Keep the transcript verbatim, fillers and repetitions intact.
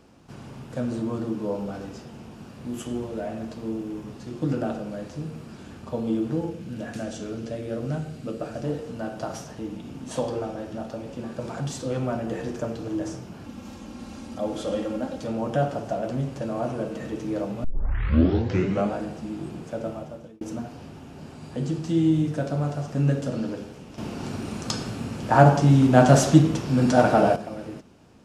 ከም ዝበሉ ብኦም ማለት ውጽኡ አይነቱ ኩሉ ናቶም ማለት ከም ይብሉ ንሕና ሽዑ እንታይ ገርምና በባሓደ ናብ ታክሲ ይሰቕሉና ማለት ናብታ መኪና ከም ሓድሽ ጠውየማ ንድሕሪት ከም ትምለስ أو سؤال من أتى مودا فتقدمي تنوار للتحريت يرمى بمالتي كتمات تريزنا عجبتي كتمات كنا ترنبل عرتي ناتا سبيد من تارك على كمالي